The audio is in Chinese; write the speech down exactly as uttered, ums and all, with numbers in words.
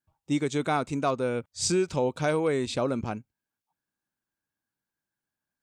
第一个就是刚刚有听到的狮头开胃小冷盘，